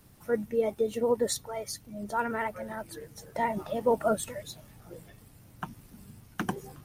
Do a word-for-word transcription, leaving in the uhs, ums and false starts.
Offered via digital display screens, automatic announcements, and timetable posters.